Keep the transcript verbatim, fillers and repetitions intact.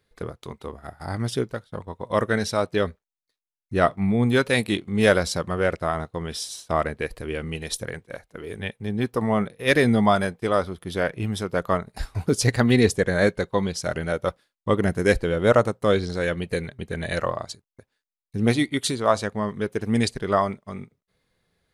tuntuu vähän hämmäsyltä, se on koko organisaatio. Ja mun jotenkin mielessä, mä vertaan aina komissaarin tehtäviä ja ministerin tehtäviä, niin, niin nyt on mun erinomainen tilaisuus kysyä ihmiseltä, joka on sekä ministerinä että komissaarina, että voiko näitä tehtäviä verrata toisinsa ja miten, miten ne eroaa sitten. Esimerkiksi yksi iso asia, kun mä mietin, että ministerillä on, on